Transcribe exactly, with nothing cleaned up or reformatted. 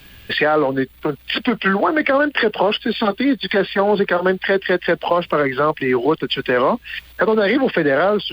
On est un petit peu plus loin, mais quand même très proche. Santé, éducation, c'est quand même très, très, très proche, par exemple, les routes, et cetera. Quand on arrive au fédéral,